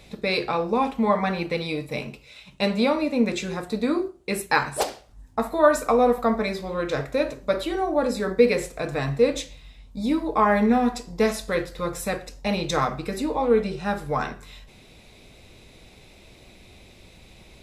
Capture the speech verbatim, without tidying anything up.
to pay a lot more money than you think. And the only thing that you have to do is ask. Of course, a lot of companies will reject it, but you know what is your biggest advantage? You are not desperate to accept any job because you already have one.